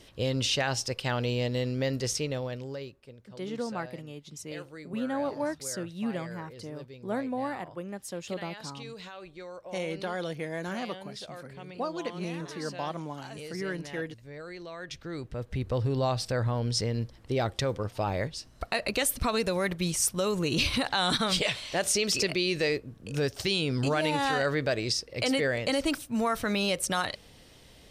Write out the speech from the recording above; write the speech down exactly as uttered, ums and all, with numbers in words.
in Shasta County and in Mendocino and Lake and Colusa. Digital marketing agency. We know it works, so you don't have to. Learn more at wingnut social dot com. Hey, Darla here, and I have a question for you. What would it mean to your bottom line for your interior? Very large group of people who lost their homes in the October fires. I guess probably the word would be slowly. um, yeah, that seems to be the the theme running yeah. through everybody's experience. And, it, and I think more for me, it's not